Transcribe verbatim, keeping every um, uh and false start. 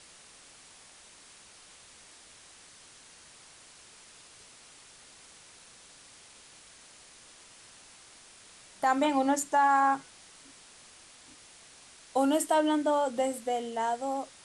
También uno está, uno está hablando desde el lado